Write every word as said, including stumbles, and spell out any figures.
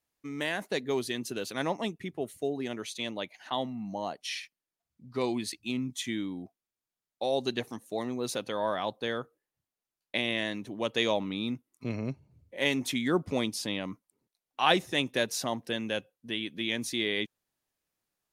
math that goes into this, and I don't think people fully understand like how much goes into all the different formulas that there are out there and what they all mean. Mm-hmm. And to your point, Sam, I think that's something that the, the N C double A